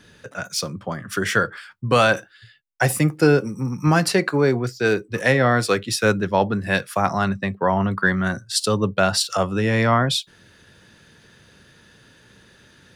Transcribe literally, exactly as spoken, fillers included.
at some point for sure. But I think the my takeaway with the the A Rs, like you said, they've all been hit. Flatline, I think we're all in agreement, still the best of the A Rs.